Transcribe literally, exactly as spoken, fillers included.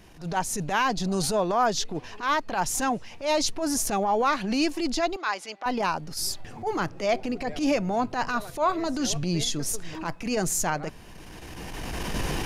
Da cidade, no zoológico, a atração é a exposição ao ar livre de animais empalhados. Uma técnica que remonta à forma dos bichos. A criançada